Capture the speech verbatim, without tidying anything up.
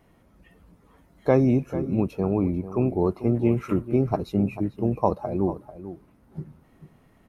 该遗址目前位于中国天津市滨海新区东炮台路。